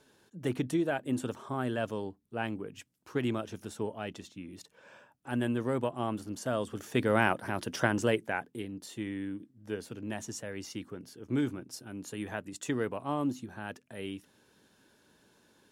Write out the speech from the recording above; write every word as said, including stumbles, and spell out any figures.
They could do that in sort of high-level language, pretty much of the sort I just used. And then the robot arms themselves would figure out how to translate that into the sort of necessary sequence of movements. And so you had these two robot arms, you had a